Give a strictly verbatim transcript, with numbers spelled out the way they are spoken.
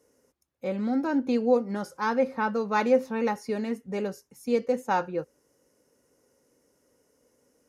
El mundo antiguo nos ha dejado varias relaciones de los siete sabios.